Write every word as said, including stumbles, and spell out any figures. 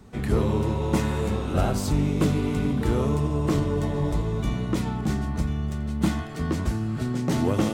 Go, lassie, go. Well,